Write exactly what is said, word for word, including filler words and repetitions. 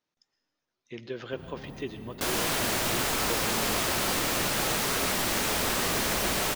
Il devrait profiter d'une motorisation massif pour remonter.